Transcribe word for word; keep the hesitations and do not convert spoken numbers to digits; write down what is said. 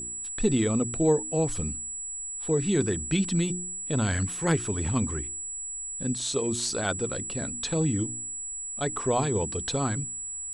Pity on a poor orphan, for here they beat me, and I am frightfully hungry, and so sad that I can't tell you. I cry all the time.